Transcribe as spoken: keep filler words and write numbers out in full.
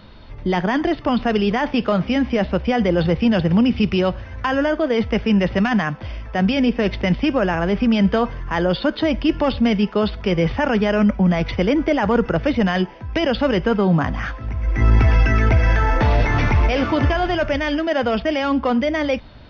La gran responsabilidad y conciencia social de los vecinos del municipio a lo largo de este fin de semana. También hizo extensivo el agradecimiento a los ocho equipos médicos que desarrollaron una excelente labor profesional, pero sobre todo humana. El Juzgado de lo Penal número dos de León condena al